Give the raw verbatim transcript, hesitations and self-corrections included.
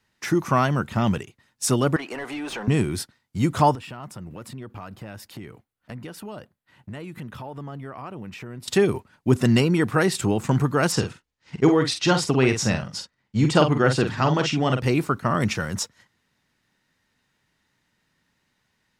True crime or comedy, celebrity interviews or news, you call the shots on what's in your podcast queue. And guess what? Now you can call them on your auto insurance too with the Name Your Price tool from Progressive. It works just the way it sounds. You tell Progressive how much you want to pay for car insurance,